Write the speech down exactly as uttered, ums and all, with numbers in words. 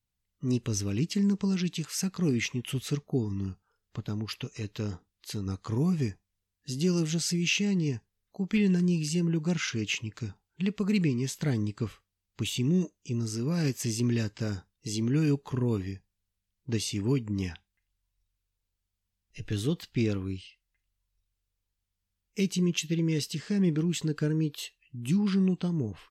Непозволительно положить их в сокровищницу церковную, потому что это цена крови. Сделав же совещание, купили на них землю горшечника для погребения странников. Посему и называется земля-то землею крови до сего дня. Эпизод первый. Этими четырьмя стихами берусь накормить дюжину томов,